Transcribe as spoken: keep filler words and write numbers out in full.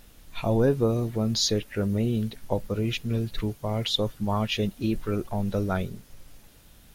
However, one set remained operational through parts of March and April on the line.